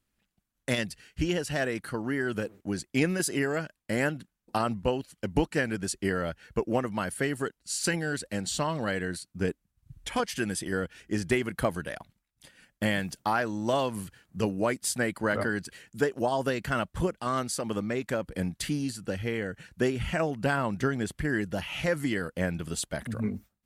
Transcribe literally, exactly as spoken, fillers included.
And he has had a career that was in this era and on both a bookend of this era. But one of my favorite singers and songwriters that touched in this era is David Coverdale. And I love the Whitesnake records. They, while they kind of put on some of the makeup and teased the hair, they held down during this period the heavier end of the spectrum. Mm-hmm.